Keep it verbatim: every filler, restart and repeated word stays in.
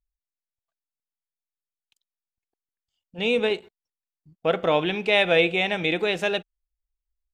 नहीं भाई, पर प्रॉब्लम क्या है भाई, क्या है ना, मेरे को ऐसा लगता